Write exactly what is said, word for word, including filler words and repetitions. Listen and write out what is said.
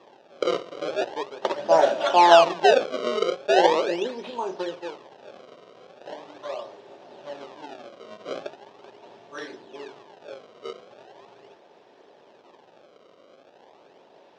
Alright, um, would you mind praying for us?